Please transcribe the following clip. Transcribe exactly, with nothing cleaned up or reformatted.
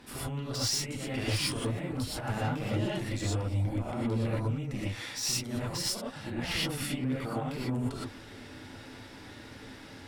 fondo se ti è piaciuto e notare anche negli altri episodi in cui parlo di argomenti simili a questo, lascia un feedback o anche un